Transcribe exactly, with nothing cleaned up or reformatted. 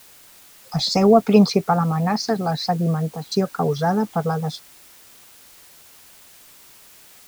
La seva principal amenaça és la sedimentació causada per la desforestació.